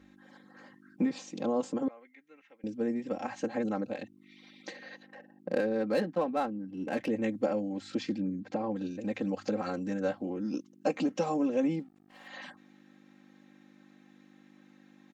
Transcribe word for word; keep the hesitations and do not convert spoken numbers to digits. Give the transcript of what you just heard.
نفسي أنا أصلًا باحب العربيات جدًا، فبالنسبة لي دي تبقى أحسن حاجة إن أنا أعملها يعني. آآ بعيدًا طبعًا بقى عن الأكل هناك بقى والسوشي ال بتاعهم اللي هناك المختلف عن عندنا ده، والأكل بتاعهم الغريب.